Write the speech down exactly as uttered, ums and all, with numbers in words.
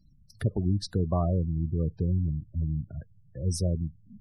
a couple of weeks go by and we go up in, and, and as I'm